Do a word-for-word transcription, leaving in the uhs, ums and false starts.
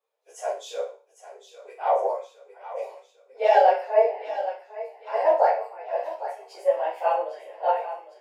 potential, potential, without one, without one. Yeah, like I, yeah, like I, I have like, I have like teachers in my family, like.